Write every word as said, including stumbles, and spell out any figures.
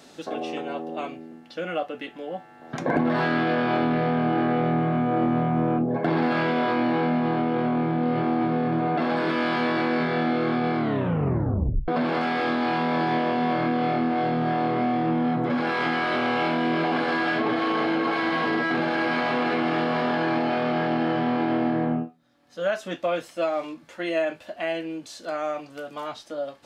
Just going to tune up, um, turn it up a bit more. So that's with both um, preamp and um, the master